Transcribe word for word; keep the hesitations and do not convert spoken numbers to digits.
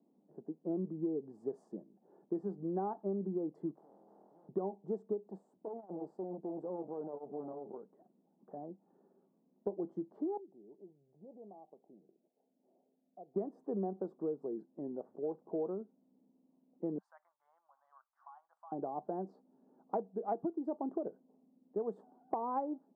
that the N B A exists in. This is not N B A two K. Don't just get to spam the same things over and over and over again, okay? But what you can do is give him opportunities. Against the Memphis Grizzlies in the fourth quarter, in the second game when they were trying to find offense, I, I put these up on Twitter. There was five